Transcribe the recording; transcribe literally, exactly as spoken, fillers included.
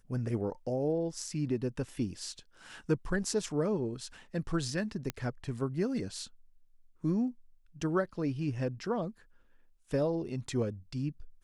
When they were all seated at the feast, the princess rose and presented the cup to Virgilius, who, directly he had drunk, fell into a deep